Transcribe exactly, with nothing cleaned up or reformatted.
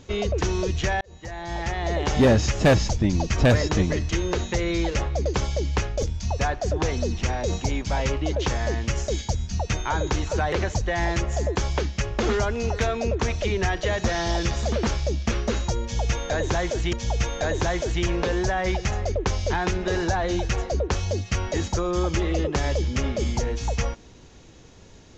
Yes, testing, testing. When everything fail, that's when Jah gave I the chance. And beside a stance, run come quick in a Jah dance. Cause I've seen, cause I've seen the light, and the light is coming at me, yes.